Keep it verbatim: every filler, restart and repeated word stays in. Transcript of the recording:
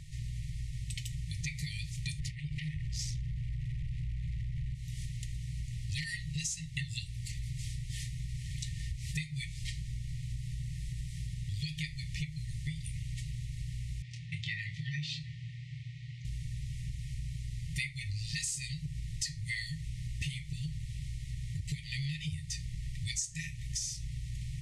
with the growth of kindness. Learn, listen, and look. They would look at what people were reading and get information. They would listen to where people were putting their money into, what stacks.